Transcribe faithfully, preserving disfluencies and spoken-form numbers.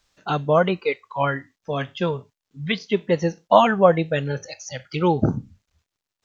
A body kit called Fortune, which replaces all body panels except the roof.